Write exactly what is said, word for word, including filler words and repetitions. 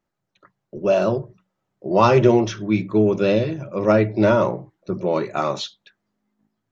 "Well, why don't we go there right now?" the boy asked.